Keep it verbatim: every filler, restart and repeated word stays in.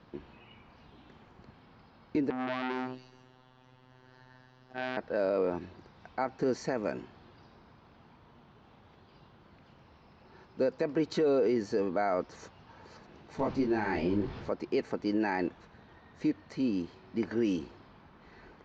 in the morning at uh, after seven. The temperature is about forty-nine, forty-eight, forty-nine, fifty degree.